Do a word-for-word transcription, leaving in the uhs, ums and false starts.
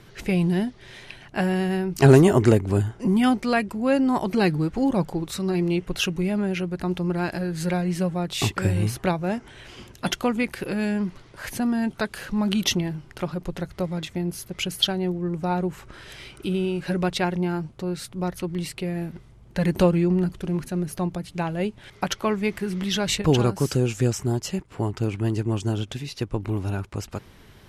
chwiejny. Ale nieodległy. Nieodległy, no odległy, pół roku co najmniej potrzebujemy, żeby tamtą re- zrealizować okay. sprawę. Aczkolwiek y, chcemy tak magicznie trochę potraktować, więc te przestrzenie bulwarów i herbaciarnia to jest bardzo bliskie terytorium, na którym chcemy stąpać dalej. Aczkolwiek zbliża się Pół czas... Pół roku to już wiosna, ciepło, to już będzie można rzeczywiście po bulwarach pospać.